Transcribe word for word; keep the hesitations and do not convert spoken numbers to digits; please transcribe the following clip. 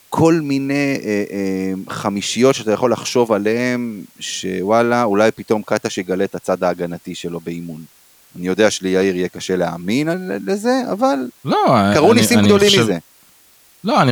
כל מיני אה, אה, חמישיות שאתה יכול לחשוב עליהם, שוואלה, אולי פתאום קטע שגלה את הצד ההגנתי שלו באימון. אני יודע שליאיר יהיה קשה להאמין לזה, אבל לא, קראו ניסים גדולים מזה. לא, אני